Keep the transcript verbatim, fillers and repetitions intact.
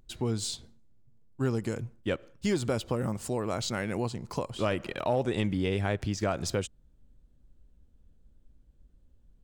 was really good. Yep. He was the best player on the floor last night, and it wasn't even close. Like, all the N B A hype he's gotten, especially